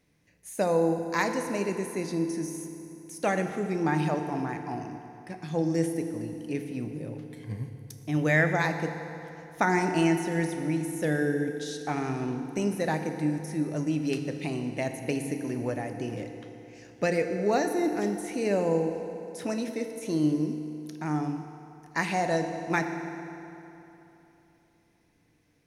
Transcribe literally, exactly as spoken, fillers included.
So I just made a decision to s- start improving my health on my own, holistically, if you will. Mm-hmm. And wherever I could find answers, research, um, things that I could do to alleviate the pain, that's basically what I did. But it wasn't until twenty fifteen, um, I had a, my